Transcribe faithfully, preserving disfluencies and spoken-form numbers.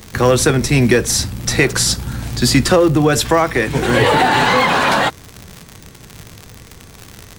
Caller seventeen gets ticks to see Toad the Wet Sprocket.